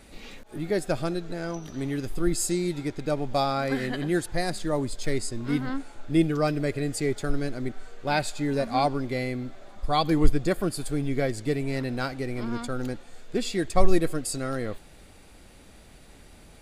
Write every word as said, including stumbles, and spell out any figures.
Are you guys the hunted now? I mean, you're the three seed, you get the double bye, and in years past, you're always chasing, needing, mm-hmm. needing to run to make an N C double A tournament. I mean, last year, that mm-hmm. Auburn game probably was the difference between you guys getting in and not getting into mm-hmm. the tournament. This year, totally different scenario.